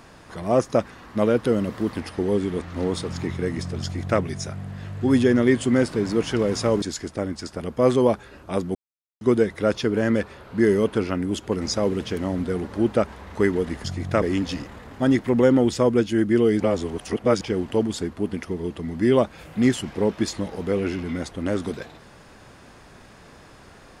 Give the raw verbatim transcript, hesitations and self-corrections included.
Lasta naleteo je na putničko vozilo novosadskih registarskih tablica. Uviđaj na licu mesta izvršila je saobraćajske stanice Stara Pazova, a zbog nezgode kraće vreme bio je otežan i usporen saobraćaj na ovom delu puta koji vodi k tablica Inđiji. Manjih problema u saobraćaju bilo je i razlog što autobusa i putničkog automobila nisu propisno obeležili mesto nezgode.